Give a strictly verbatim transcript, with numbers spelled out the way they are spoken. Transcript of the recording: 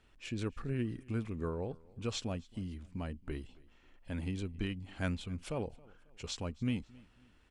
She's a pretty little girl, just like Eve might be, and he's a big, handsome fellow, just like me.